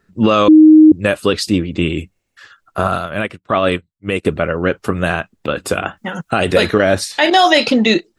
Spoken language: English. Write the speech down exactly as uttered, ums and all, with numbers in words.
low Netflix D V D. Uh, and I could probably make a better rip from that, but uh, yeah. I digress. Like, I know they can do